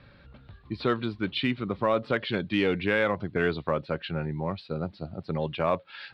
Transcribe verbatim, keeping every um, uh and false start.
He served as the chief of the fraud section at D O J. I don't think there is a fraud section anymore, so that's a, that's an old job.